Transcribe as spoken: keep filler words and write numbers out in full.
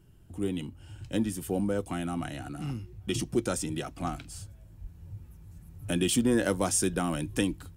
Ukrainian N D C former Quina Mayana. They should put us in their plans. And they shouldn't ever sit down and think